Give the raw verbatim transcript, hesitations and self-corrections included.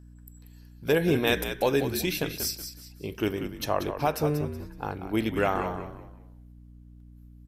There he met other musicians, including Charlie Patton and Willie Brown.